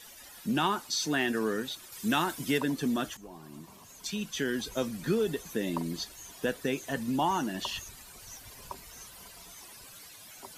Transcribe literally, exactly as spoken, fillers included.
not slanderers, not given to much wine, teachers of good things, that they admonish